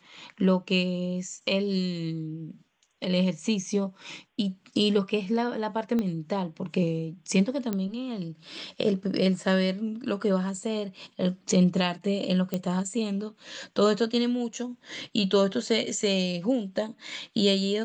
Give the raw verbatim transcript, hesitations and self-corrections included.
lo que es el, el ejercicio y, y lo que es la, la parte mental, porque siento que también el, el, el saber lo que vas a hacer, el centrarte en lo que estás haciendo, todo esto tiene mucho y todo esto se, se junta y allí